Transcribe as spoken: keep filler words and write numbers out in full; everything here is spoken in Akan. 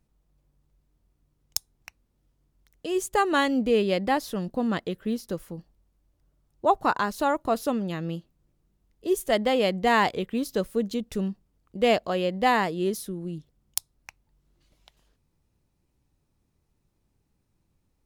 Easter Monday yɛ da soronko ma Ekristofo. Wɔkɔ asɔre kɔsom Nyame. Easter da yɛ da a Ekristofo gye tom dɛ ɔyɛ da a Yesu wui.